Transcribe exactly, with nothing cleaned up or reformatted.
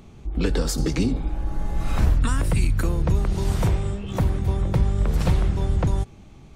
Let us begin. My feet go boom, boom, boom.